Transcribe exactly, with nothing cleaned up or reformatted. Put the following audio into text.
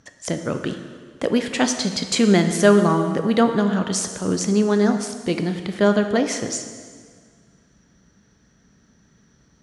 said Roby, "that we've trusted to two men so long that we don't know how to suppose anyone else big enough to fill their places."